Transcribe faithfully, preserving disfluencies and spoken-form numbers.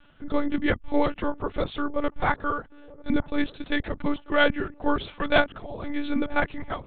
I'm going to be a poet or a professor, but a packer, and the place to take a postgraduate course for that calling is in the packing house.